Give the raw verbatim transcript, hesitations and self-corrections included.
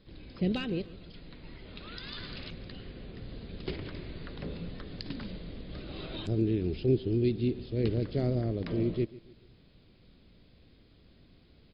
前八名。他们这种生存危机，所以他加大了对于这。